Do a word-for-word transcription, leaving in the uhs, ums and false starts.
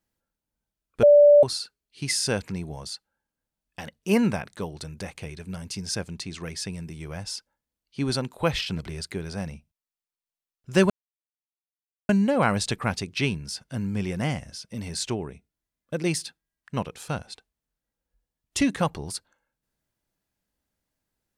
But of course, he certainly was. And in that golden decade of nineteen seventies racing in the U S, he was unquestionably as good as any. There were no aristocratic genes and millionaires in his story, at least not at first. Two couples